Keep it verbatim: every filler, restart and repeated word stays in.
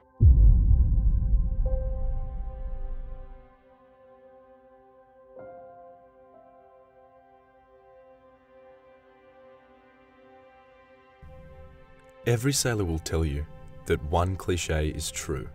Every sailor will tell you that one cliché is true.